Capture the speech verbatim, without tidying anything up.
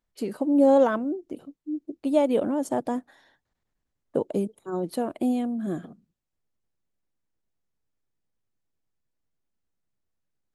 Chị không nhớ lắm, chị không... cái giai điệu nó là sao ta? Tuổi nào cho em hả?